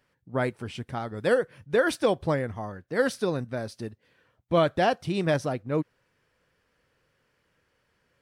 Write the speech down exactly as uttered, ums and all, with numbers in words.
right for Chicago. They're they're still playing hard. They're still invested, but that team has like no